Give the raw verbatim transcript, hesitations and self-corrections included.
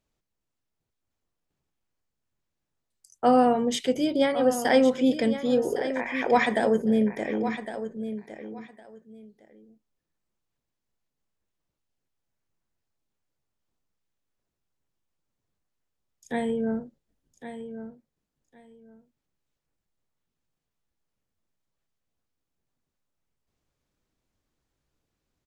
اه مش كتير يعني، بس اه ايوه مش في كتير كان يعني، في بس ايوه في كان واحدة او في اتنين تقريبا. واحدة او اتنين تقريبا واحدة او اتنين تقريبا. ايوه. ايوه. ايوه.